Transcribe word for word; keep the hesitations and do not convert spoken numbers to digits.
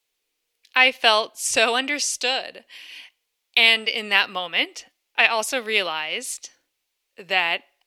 I felt so understood. And in that moment, I also realized that